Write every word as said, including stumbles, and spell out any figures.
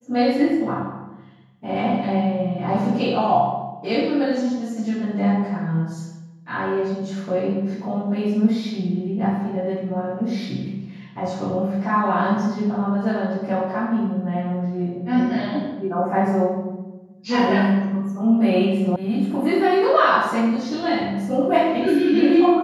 meses lá. É, é, aí fiquei, ó, eu primeiro a gente decidiu vender a casa. Aí a gente foi, ficou um mês no Chile, a filha dele mora no Chile. Aí a gente falou, vamos ficar lá antes de ir pra Nova Zelândia, que é o caminho, né? Onde o Uhum. avião faz voo. Aí ficamos um mês lá. E, tipo, vivendo lá, sendo chileno. Um mês. E fomos